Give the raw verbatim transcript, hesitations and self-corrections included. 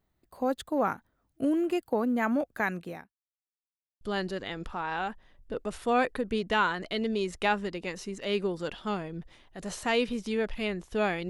ᱠᱷᱚᱡ ᱠᱚᱣᱟ ᱩᱱ ᱜᱮᱠᱚ ᱧᱟᱢᱚᱜ ᱠᱟᱱ ᱜᱮᱭᱟ. Splendid empire, but before it could be done, enemies gathered against his eagles at home, and to save his European throne